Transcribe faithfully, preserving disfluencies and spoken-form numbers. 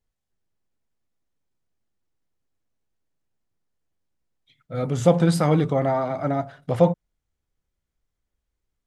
آه، بالظبط لسه هقول لك. انا انا بفكر.